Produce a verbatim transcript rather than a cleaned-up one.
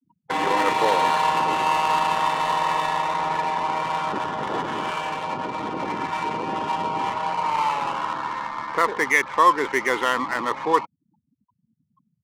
You want to pull? Tough to get focused because I'm I'm a fourth.